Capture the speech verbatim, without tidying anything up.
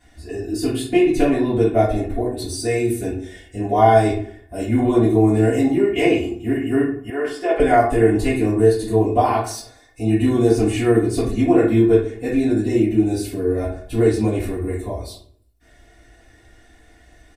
So just maybe tell me a little bit about the importance of SAFE and, and why uh, you're willing to go in there. And you're, hey, you're, you're, you're stepping out there and taking a risk to go and box. And you're doing this, I'm sure it's something you want to do, but at the end of the day, you're doing this for uh, to raise money for a great cause.